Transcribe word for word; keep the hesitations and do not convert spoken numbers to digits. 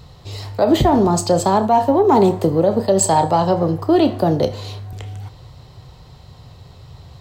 Ravishan master சார்பாகவும் அனைத்து உறவுகள் சார்பாகவும் கூறிக்கொண்டு